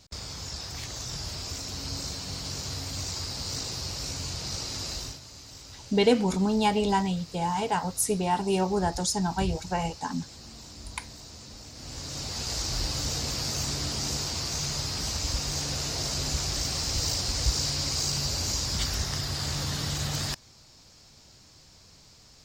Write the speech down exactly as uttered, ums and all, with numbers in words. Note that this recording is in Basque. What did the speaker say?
Bere burmuinari lan egitea eragotzi behar diogu datozen hogei urteetan.